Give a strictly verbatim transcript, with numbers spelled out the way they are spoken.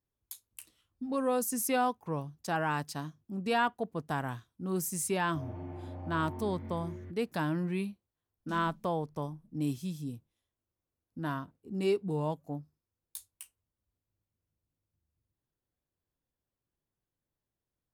Mkpụrụ osisi okra chara acha ndị a kụpụtara n'osisi ahụ na-atọ ụtọ dị ka nri na-atọ ụtọ n'ehihie na na-ekpo ọkụ.